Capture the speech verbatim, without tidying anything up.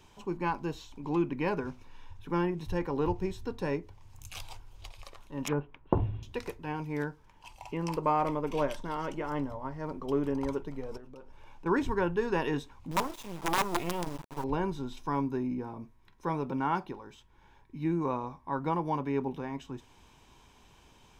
Once we've got this glued together, so we're going to need to take a little piece of the tape and just stick it down here in the bottom of the glass. Now, yeah, I know I haven't glued any of it together, but the reason we're going to do that is once you glue in the lenses from the um, from the binoculars, you uh, are going to want to be able to actually